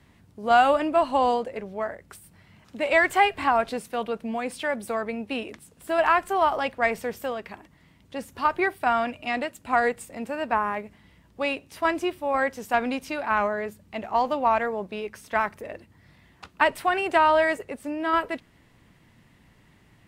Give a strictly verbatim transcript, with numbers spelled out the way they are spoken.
Lo and behold, it works. The airtight pouch is filled with moisture-absorbing beads, so it acts a lot like rice or silica. Just pop your phone and its parts into the bag, wait twenty-four to seventy-two hours, and all the water will be extracted. At twenty dollars, it's not the